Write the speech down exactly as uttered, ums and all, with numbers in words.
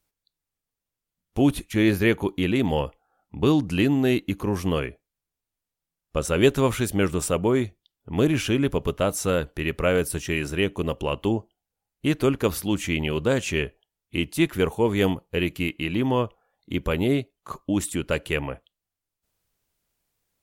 Путь через реку Илимо был длинный и кружной. Посоветовавшись между собой, мы решили попытаться переправиться через реку на плоту и только в случае неудачи идти к верховьям реки Илимо и по ней к устью Такемы.